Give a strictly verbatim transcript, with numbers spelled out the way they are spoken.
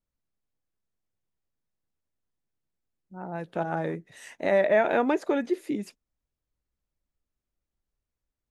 Ah, tá. É, é, é uma escolha difícil.